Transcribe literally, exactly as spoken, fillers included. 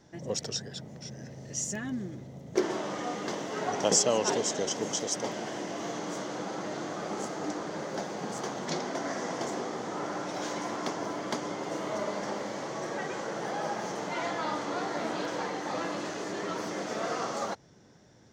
Ostoskeskukseen. Sam. Tässä ostoskeskuksesta.